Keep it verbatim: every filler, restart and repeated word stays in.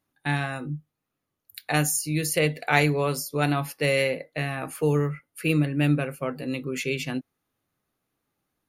Um, as you said, I was one of the uh, four female members for the negotiation.